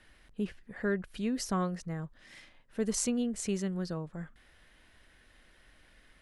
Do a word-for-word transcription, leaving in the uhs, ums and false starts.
He f- heard few songs now, for the singing season was over.